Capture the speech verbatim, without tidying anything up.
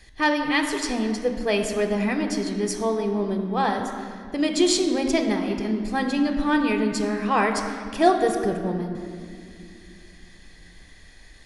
Having ascertained the place where the hermitage of this holy woman was, the magician went at night, and plunging a poniard into her heart, killed this good woman.